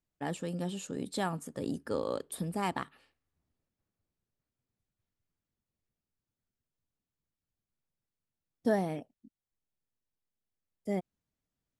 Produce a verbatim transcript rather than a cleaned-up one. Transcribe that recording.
来说，应该是属于这样子的一个存在吧。对对